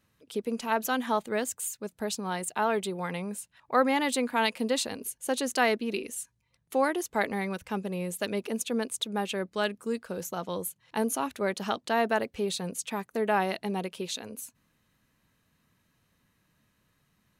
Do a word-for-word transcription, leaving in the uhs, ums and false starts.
keeping tabs on health risks with personalized allergy warnings, or managing chronic conditions, such as diabetes. Ford is partnering with companies that make instruments to measure blood glucose levels and software to help diabetic patients track their diet and medications.